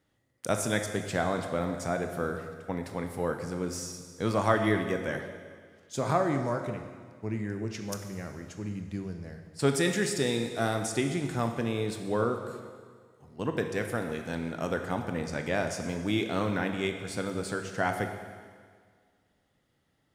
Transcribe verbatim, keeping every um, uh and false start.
That's the next big challenge, but I'm excited for twenty twenty-four because it was it was a hard year to get there. So how are you marketing? What are your what's your marketing outreach? What are you doing there? So it's interesting. Um, staging companies work a little bit differently than other companies, I guess. I mean, we own ninety-eight percent of the search traffic